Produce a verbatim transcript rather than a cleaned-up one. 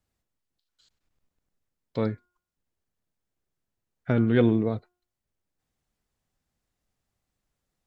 طيب. حلو، يلا اللي بعده.